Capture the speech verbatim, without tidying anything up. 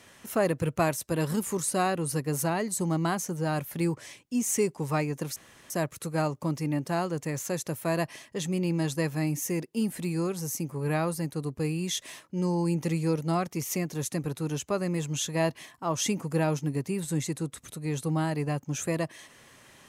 Feira prepare-se para reforçar os agasalhos. Uma massa de ar frio e seco vai atravessar Portugal continental até sexta-feira. As mínimas devem ser inferiores a cinco graus em todo o país. No interior norte e centro as temperaturas podem mesmo chegar aos cinco graus negativos. O Instituto Português do Mar e da Atmosfera